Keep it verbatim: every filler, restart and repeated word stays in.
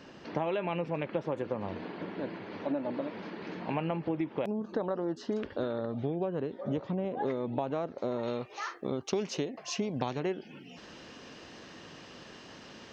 তাহলে মানুষ অনেকটা সচেতন হবে। আপনার নামটা? আমার নাম প্রদীপ কর। এই মুহূর্তে আমরা রয়েছি বউবাজারে, যেখানে বাজার চলছে, সেই বাজারের